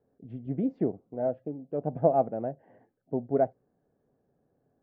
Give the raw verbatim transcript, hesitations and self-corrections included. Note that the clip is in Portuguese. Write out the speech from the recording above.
de, de vício, né? Acho que é outra palavra, né? Por, por aqui.